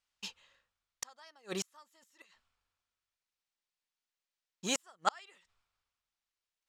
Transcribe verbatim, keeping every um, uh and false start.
ただいまより参戦する。いざ参る。